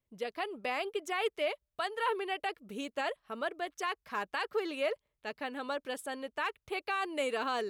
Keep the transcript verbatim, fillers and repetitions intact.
जखन बैंक जाइते पन्द्रह मिनटक भीतर हमर बच्चाक खाता खुलि गेल तखन हमर प्रसन्नताक ठेकान नहि रहल।